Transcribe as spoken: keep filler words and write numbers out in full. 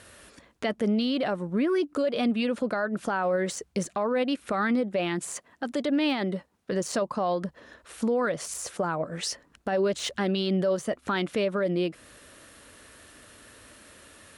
that the need of really good and beautiful garden flowers is already far in advance of the demand for the so-called florists' flowers, by which I mean those that find favor in the